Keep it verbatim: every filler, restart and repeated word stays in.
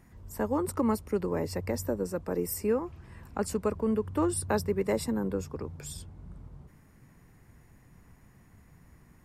Segons com es produeix aquesta desaparició, els superconductors es divideixen en dos grups.